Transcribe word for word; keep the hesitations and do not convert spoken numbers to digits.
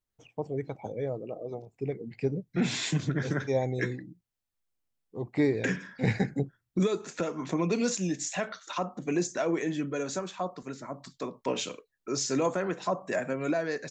الفترة دي كانت حقيقية ولا لأ زي ما قلت لك قبل كده. بس يعني أوكي يعني. بالظبط. ف- فمن ضمن الناس اللي تستحق تتحط في الليست قوي الجن بالي، بس انا مش حاطه في الليست، حاطه تلتاشر. بس اللي هو فاهم يتحط يعني، فاهم اللاعب